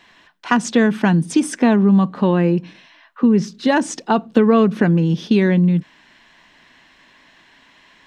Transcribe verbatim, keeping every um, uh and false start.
Pastor Francisca Rumakoy, who is just up the road from me here in New